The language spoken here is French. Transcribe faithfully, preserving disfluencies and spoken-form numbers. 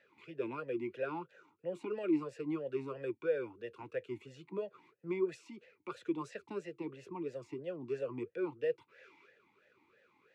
Cri d'un arme et déclare « Non seulement les enseignants ont désormais peur d'être attaqués physiquement, mais aussi parce que dans certains établissements, les enseignants ont désormais peur d'être